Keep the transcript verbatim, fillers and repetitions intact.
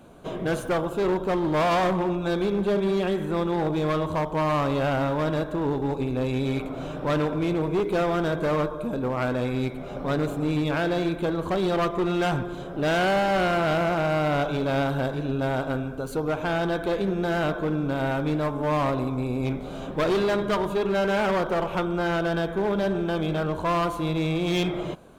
نستغفرك اللهم من جميع الذنوب والخطايا ونتوب إليك ونؤمن بك ونتوكل عليك ونثني عليك الخير كله. لا إله إلا أنت سبحانك إنا كنا من الظالمين، وإن لم تغفر لنا وترحمنا لنكونن من الخاسرين.